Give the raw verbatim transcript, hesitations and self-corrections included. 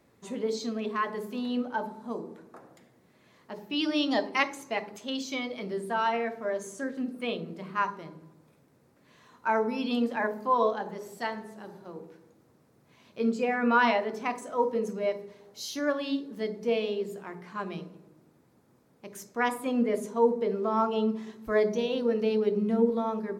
traditionally had the theme of hope, a feeling of expectation and desire for a certain thing to happen. Our readings are full of this sense of hope. In Jeremiah, the text opens with, "Surely the days are coming," expressing this hope and longing for a day when they would no longer